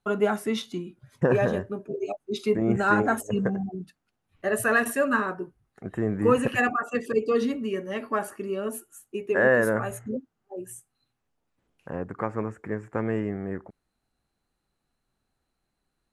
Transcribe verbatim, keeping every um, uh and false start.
hora de assistir. E a gente não podia assistir sim, nada sim. assim muito. Era selecionado. Entendi. Coisa que era para ser feita hoje em dia, né? Com as crianças. E tem muitos Era. pais que não faz. A educação das crianças tá meio, meio